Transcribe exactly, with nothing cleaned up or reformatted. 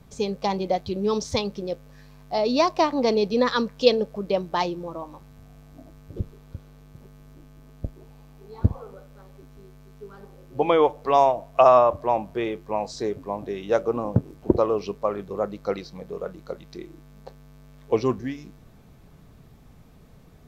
seen candidature ñoom cinq ñëpp yaakaar nga ne dina am kenn ku dem bàyyi moroomam. ba may wax plan A plan B plan C plan D yàgg na tout à l'heure je parlais de radicalisme et de radicalité aujourd'hui